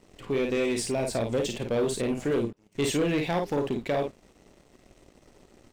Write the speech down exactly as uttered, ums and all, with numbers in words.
where there is lots of vegetables and fruit. It's really helpful to go